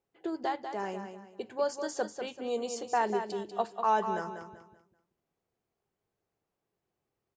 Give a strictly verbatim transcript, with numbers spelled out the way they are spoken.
To that time, it was the separate municipality of Adna.